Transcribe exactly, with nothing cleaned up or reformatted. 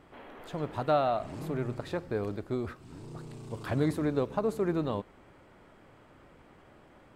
처음에 바다 소리로 딱 시작돼요. 근데 그 뭐 갈매기 소리도 파도 소리도 나오고